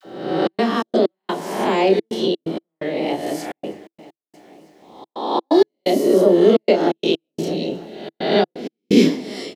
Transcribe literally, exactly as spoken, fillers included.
have to outside team for it. All this is a little bit like